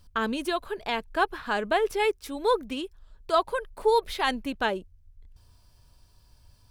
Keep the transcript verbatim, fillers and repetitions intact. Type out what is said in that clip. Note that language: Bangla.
আমি যখন এক কাপ হার্বাল চায়ে চুমুক দিই তখন খুব শান্তি পাই।